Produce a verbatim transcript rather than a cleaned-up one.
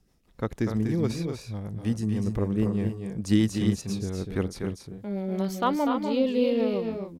Как-то изменилось, изменилось видение, направление, деятельность операции? На самом деле